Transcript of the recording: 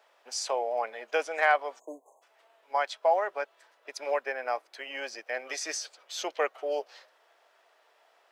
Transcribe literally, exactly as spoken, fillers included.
and so on. It doesn't have a much power, but it's more than enough to use it, and this is super cool.